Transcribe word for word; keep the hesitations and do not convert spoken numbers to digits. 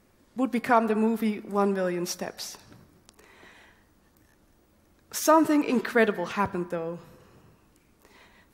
would become the movie One Million Steps. Something incredible happened, though.